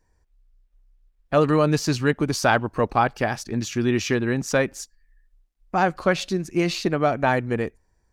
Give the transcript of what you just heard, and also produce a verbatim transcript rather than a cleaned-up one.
Hello, everyone. This is Rick with the CyberPro Podcast. Industry leaders share their insights. Five questions-ish in about nine minutes.